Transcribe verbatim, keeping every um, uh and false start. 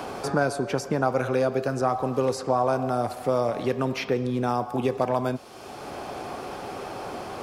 Jsme současně navrhli, aby ten zákon byl schválen v jednom čtení na půdě parlamentu.